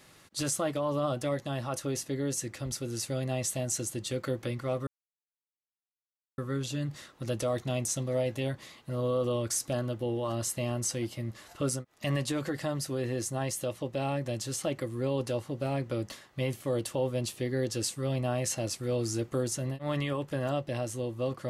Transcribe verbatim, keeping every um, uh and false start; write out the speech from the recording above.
Just like all the Dark Knight Hot Toys figures, it comes with this really nice stance as the Joker bank robber version with the Dark Knight symbol right there and a little expandable uh, stand so you can pose them. And the Joker comes with his nice duffel bag that's just like a real duffel bag but made for a twelve inch figure. Just really nice, has real zippers in it. And when you open it up, it has a little Velcro